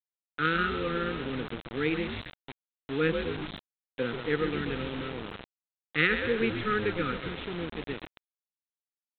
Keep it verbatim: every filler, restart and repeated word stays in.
I learned one of the greatest lessons that I've ever learned in all my life. After we turn to God, come show me what to do.